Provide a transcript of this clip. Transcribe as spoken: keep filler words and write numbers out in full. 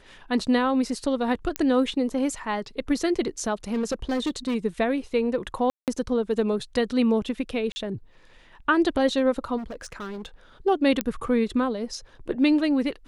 And now Missus Tulliver had put the notion into his head, it presented itself to him as a pleasure to do the very thing that would cause Mister Tulliver the most deadly mortification. And a pleasure of a complex kind, not made up of crude malice, but mingling with it